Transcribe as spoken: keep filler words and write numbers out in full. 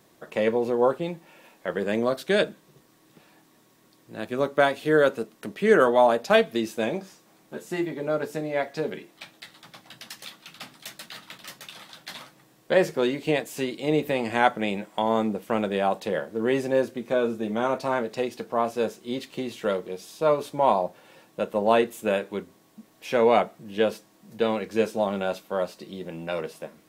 Our cables are working. Everything looks good. Now if you look back here at the computer while I type these things, let's see if you can notice any activity. Basically, you can't see anything happening on the front of the Altair. The reason is because the amount of time it takes to process each keystroke is so small that the lights that would show up just don't exist long enough for us to even notice them.